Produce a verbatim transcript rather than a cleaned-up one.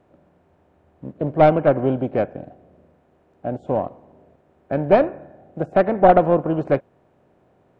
employment at will भी कहते हैं, and so on. And then the second part of our previous lecture